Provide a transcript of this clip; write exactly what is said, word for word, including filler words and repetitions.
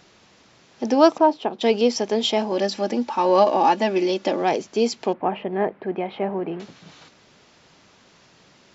a dual class structure gives certain shareholders voting power or other related rights disproportionate to their shareholding